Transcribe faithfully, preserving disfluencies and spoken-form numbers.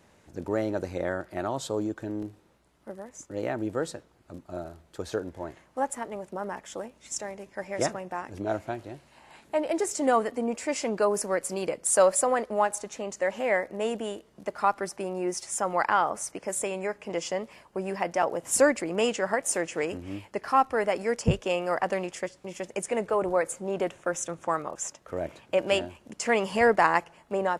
the graying of the hair, and also you can reverse. Yeah, reverse it uh, to a certain point. Well, that's happening with Mom actually. She's starting to, her hair's yeah, going back. As a matter of fact, yeah. And, and just to know that the nutrition goes where it's needed. So if someone wants to change their hair, maybe the copper's being used somewhere else, because say in your condition where you had dealt with surgery, major heart surgery, mm-hmm. the copper that you're taking or other nutrition, nutrition it's going to go to where it's needed first and foremost. Correct. It may, yeah. turning hair back may not